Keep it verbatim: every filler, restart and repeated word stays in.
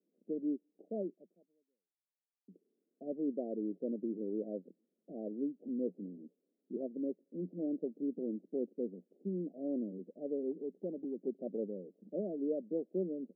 going to be quite a couple of days. Everybody's going to be here. We have uh, recommissioning. We have the most influential people in sports business, team owners, other. It's going to be a good couple of days. And we have Bill Simmons